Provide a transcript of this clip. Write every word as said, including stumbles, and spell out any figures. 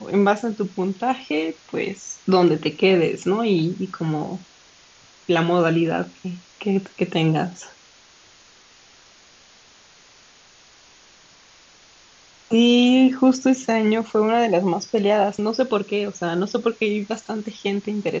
en base a tu puntaje, pues donde te quedes, ¿no? Y, y como la modalidad que, que, que tengas. Sí, justo ese año fue una de las más peleadas, no sé por qué, o sea, no sé por qué hay bastante gente interesada